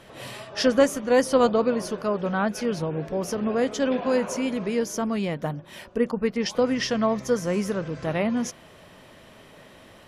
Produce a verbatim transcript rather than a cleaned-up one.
šezdeset dresova dobili su kao donaciju za ovu posebnu večer u kojoj je cilj bio samo jedan – prikupiti što više novca za izradu terena